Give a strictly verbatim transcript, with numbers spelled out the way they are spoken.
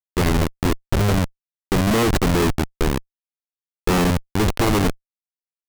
the most amazing thing. Um, this gentleman